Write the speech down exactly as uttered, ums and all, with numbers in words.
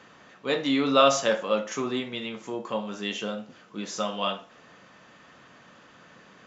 When did you last have a truly meaningful conversation with someone?